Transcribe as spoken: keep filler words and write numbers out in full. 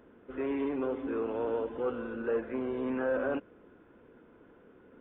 صراط الذين